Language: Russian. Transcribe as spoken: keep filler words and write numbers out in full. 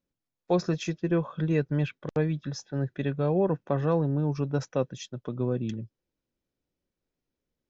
После четырех лет межправительственных переговоров, пожалуй, мы уже достаточно поговорили.